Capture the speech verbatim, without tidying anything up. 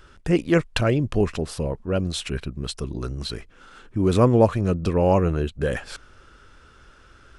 "Take your time, Postlethorpe," remonstrated Mister Lindsay, who was unlocking a drawer in his desk.